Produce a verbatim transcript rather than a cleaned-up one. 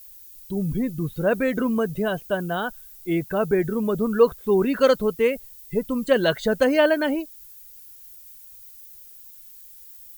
तुम्ही दुसऱ्या बेडरूममध्ये असताना एका बेडरूममधून लोक चोरी करत होते हे तुमच्या लक्षातही आलं नाही?